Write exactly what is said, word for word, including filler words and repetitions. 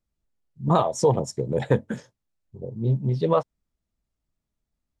まあ、そうなんですけどね。に、にじま